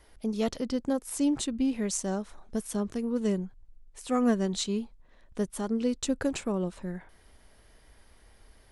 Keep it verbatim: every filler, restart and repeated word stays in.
and yet it did not seem to be herself, but something within, stronger than she, that suddenly took control of her.